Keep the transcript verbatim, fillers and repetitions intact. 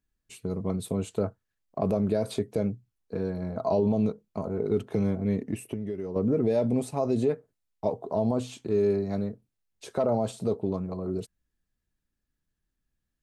düşünüyorum. Hani sonuçta adam gerçekten e, Alman e, ırkını hani üstün görüyor olabilir veya bunu sadece a- amaç e, yani çıkar amaçlı da kullanıyor olabilir.